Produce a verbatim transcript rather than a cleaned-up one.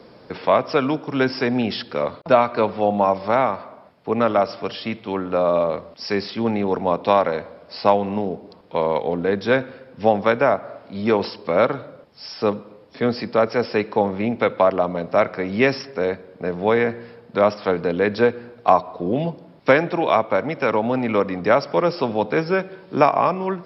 De față, lucrurile se mișcă. Dacă vom avea până la sfârșitul sesiunii următoare sau nu o lege, vom vedea. Eu sper să fiu în situația să-i conving pe parlamentari că este nevoie de o astfel de lege acum, pentru a permite românilor din diasporă să voteze la anul